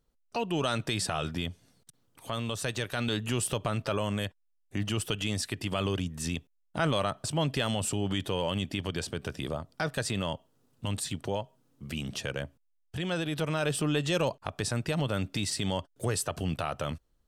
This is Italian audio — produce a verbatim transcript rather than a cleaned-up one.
o durante i saldi, quando stai cercando il giusto pantalone, il giusto jeans che ti valorizzi. Allora, smontiamo subito ogni tipo di aspettativa. Al casino non si può vincere. Prima di ritornare sul leggero, appesantiamo tantissimo questa puntata.